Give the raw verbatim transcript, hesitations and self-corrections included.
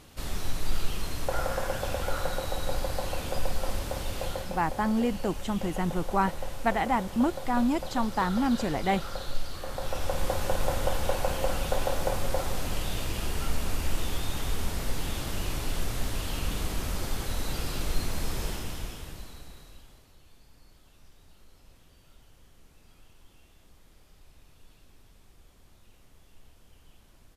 và tăng liên tục trong thời gian vừa qua và đã đạt mức cao nhất trong tám năm trở lại đây.